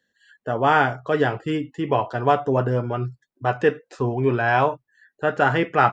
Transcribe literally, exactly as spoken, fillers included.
แต่ว่าก็อย่างที่ที่บอกกันว่าตัวเดิมมันบัดเจ็ตสูงอยู่แล้วถ้าจะให้ปรับ